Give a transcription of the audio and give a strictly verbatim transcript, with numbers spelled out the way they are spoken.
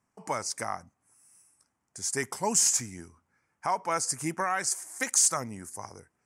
Help us, God, to stay close to you. Help us to keep our eyes fixed on you, Father.